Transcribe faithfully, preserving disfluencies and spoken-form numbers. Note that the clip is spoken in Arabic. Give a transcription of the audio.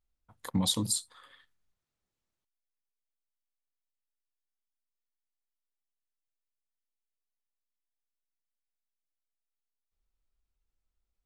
muscles.